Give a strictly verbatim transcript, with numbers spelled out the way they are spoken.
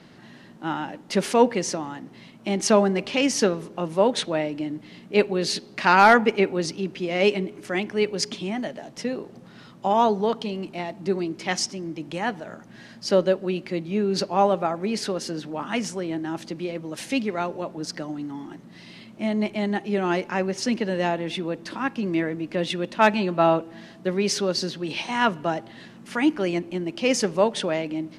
uh, to focus on. And so in the case of, of Volkswagen, it was CARB, it was E P A, and frankly, it was Canada too, all looking at doing testing together so that we could use all of our resources wisely enough to be able to figure out what was going on. And, and you know, I, I was thinking of that as you were talking, Mary, because you were talking about the resources we have, but frankly, in, in the case of Volkswagen,